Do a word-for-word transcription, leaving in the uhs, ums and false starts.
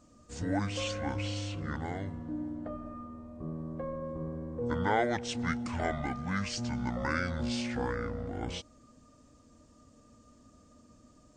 voiceless, you know? And now it's become, at least in the mainstream,